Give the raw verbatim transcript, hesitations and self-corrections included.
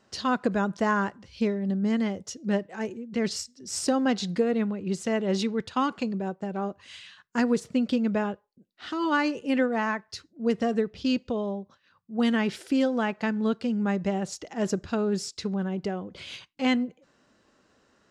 talk about that here in a minute, but I, there's so much good in what you said. As you were talking about that, I'll, I was thinking about how I interact with other people when I feel like I'm looking my best as opposed to when I don't. And